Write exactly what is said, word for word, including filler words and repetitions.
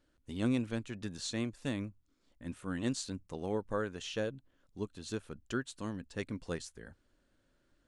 The young inventor did the same thing, and for an instant the lower part of the shed looked as if a dirt storm had taken place there.